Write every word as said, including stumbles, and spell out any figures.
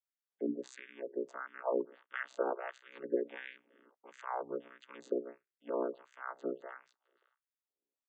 In the city at the time, however, I saw that we had a good game. We fouled within twenty-seven yards of foul touchdowns.